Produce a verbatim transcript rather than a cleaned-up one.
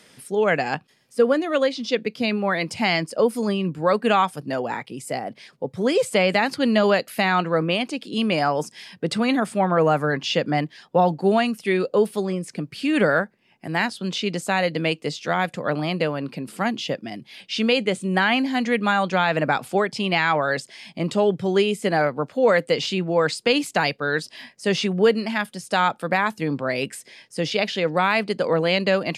Florida. So when the relationship became more intense, Ofaline broke it off with Nowak, he said. Well, police say that's when Nowak found romantic emails between her former lover and Shipman while going through Ofaline's computer. And that's when she decided to make this drive to Orlando and confront Shipman. She made this nine hundred mile drive in about fourteen hours and told police in a report that she wore space diapers so she wouldn't have to stop for bathroom breaks. So she actually arrived at the Orlando